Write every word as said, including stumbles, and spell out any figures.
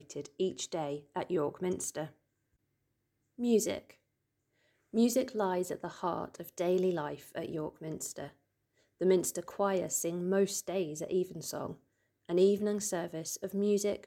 each day at York Minster. Music. Music lies at the heart of daily life at York Minster. The Minster Choir sing most days at evensong, an evening service of music,